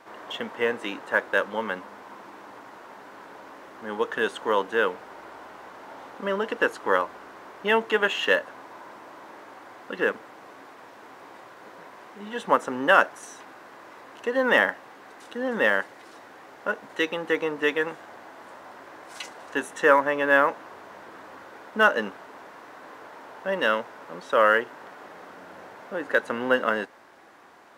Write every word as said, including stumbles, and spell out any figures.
chimpanzee attacked that woman. I mean, what could a squirrel do? I mean, look at that squirrel. He don't give a shit. Look at him. You just want some nuts. Get in there. Get in there. Oh, digging, digging, digging. His tail hanging out. Nothing. I know. I'm sorry. Oh, he's got some lint on his